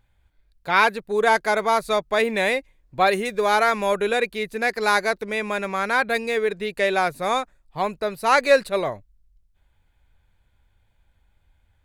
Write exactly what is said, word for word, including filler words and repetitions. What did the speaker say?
काज पूरा करबासँ पहिनहि बड़ही द्वारा मॉड्यूलर किचनक लागतमे मनमाना ढङ्गे वृद्धि कयलासँ हम तमसा गेल छलहुँ।